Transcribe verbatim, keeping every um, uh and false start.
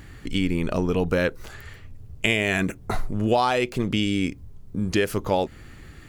eating a little bit, and why it can be difficult.